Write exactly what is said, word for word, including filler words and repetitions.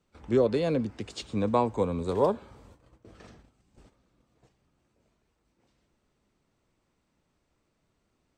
Bu yoqda yana bitta kichkina balkonimiz bor.